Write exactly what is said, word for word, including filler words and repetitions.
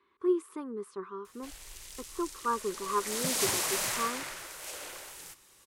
Please sing, Mister Hoffman. It's so pleasant to have music at this time.